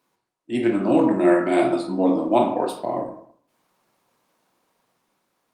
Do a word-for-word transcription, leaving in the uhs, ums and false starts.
Even an ordinary man has more than one horsepower.